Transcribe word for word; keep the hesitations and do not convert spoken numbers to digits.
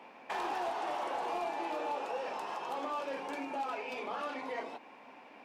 हमारे जिंदा ईमान के